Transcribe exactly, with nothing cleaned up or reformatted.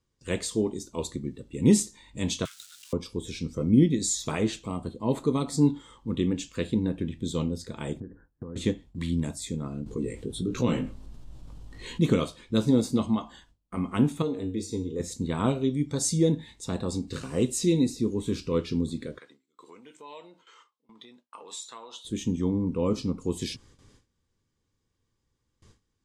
Rexroth ist ausgebildeter Pianist. Er entstammt einer deutsch-russischen Familie, ist zweisprachig aufgewachsen und dementsprechend natürlich besonders geeignet, solche binationalen Projekte zu betreuen. Nikolaus, lassen wir uns nochmal am Anfang ein bisschen die letzten Jahre Revue passieren. zweitausenddreizehn ist die Russisch-Deutsche Musikakademie gegründet worden, um den Austausch zwischen jungen deutschen und russischen